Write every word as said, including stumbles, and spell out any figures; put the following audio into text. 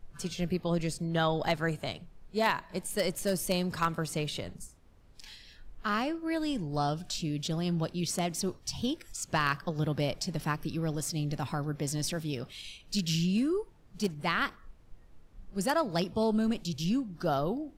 teaching to people who just know everything. Yeah, it's it's those same conversations. I really love, too, Jillian, what you said. So take us back a little bit to the fact that you were listening to the Harvard Business Review. Did you, did that, was that a light bulb moment? Did you go